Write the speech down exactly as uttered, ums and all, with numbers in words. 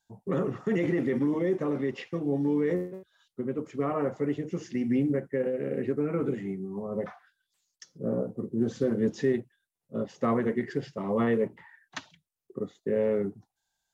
někdy vymluvit, ale většinou omluvit. Když mi to připadá nefér, když něco slíbím, tak že to nedodržím. No, a tak, protože se věci stávají tak, jak se stávají, tak prostě